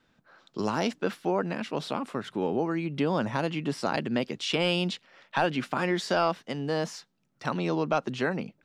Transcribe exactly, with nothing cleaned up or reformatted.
Life before Nashville Software School. What were you doing? How did you decide to make a change? How did you find yourself in this? Tell me a little about the journey.